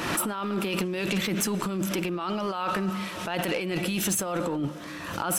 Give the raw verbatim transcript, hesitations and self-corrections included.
Maßnahmen gegen mögliche zukünftige Mangellagen bei der Energieversorgung. Als